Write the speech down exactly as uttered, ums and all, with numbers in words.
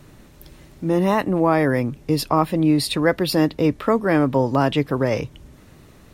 Manhattan wiring is often used to represent a programmable logic array.